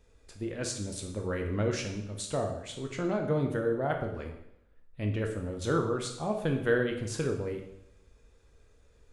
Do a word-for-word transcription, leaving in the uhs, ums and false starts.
to the estimates of the rate of motion of stars, which are not going very rapidly, and different observers often vary considerably.